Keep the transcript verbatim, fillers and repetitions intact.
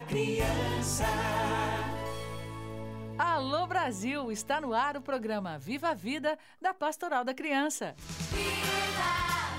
Criança. Alô Brasil, está no ar o programa Viva a Vida da Pastoral da Criança. Viva!